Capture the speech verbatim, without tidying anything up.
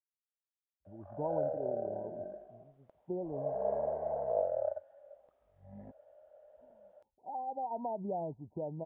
I was going through it, I was feeling. I, I might be honest with you,